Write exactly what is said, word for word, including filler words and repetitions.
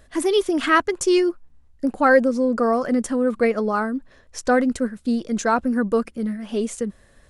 "Has anything happened to you?" inquired the little girl in a tone of great alarm, starting to her feet and dropping her book in her haste.